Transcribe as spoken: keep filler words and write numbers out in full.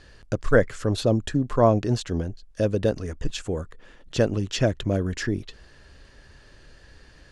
A prick from some two-pronged instrument, evidently a pitchfork, gently checked my retreat.